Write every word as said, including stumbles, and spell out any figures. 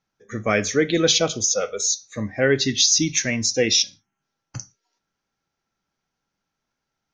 It provides regular shuttle service from Heritage C-Train station.